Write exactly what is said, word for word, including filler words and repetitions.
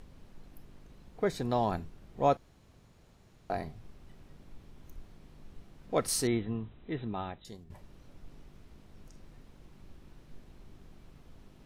Question nine. Write what season is March in?